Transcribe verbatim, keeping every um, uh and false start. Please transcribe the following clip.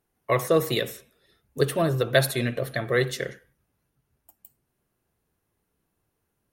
or Celsius, which one is the best unit of temperature?